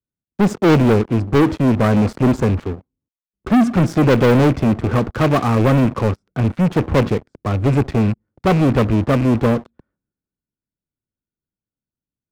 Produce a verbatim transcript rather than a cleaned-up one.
This audio is brought to you by Muslim Central. Please consider donating to help cover our running costs and future projects by visiting w w w dot